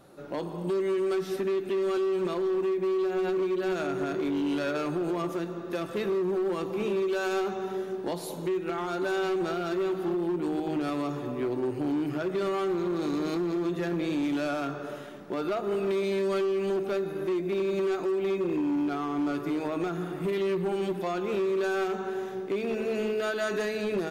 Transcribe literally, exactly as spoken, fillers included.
رب المشرق والمغرب لا إله إلا هو فاتخذه وكيلا واصبر على ما يقولون واهجرهم هجرا جميلا وذرني والمكذبين أولي النعمة ومهلهم قليلا إن لدينا